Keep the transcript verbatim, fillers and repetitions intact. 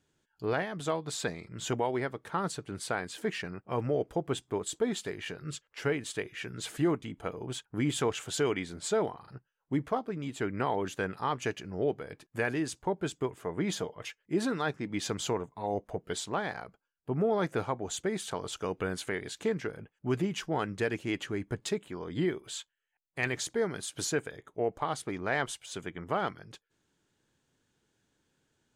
Labs are the same, so while we have a concept in science fiction of more purpose-built space stations, trade stations, fuel depots, resource facilities, and so on, we probably need to acknowledge that an object in orbit that is purpose-built for research isn't likely to be some sort of all-purpose lab, but more like the Hubble Space Telescope and its various kindred, with each one dedicated to a particular use, an experiment-specific or possibly lab-specific environment.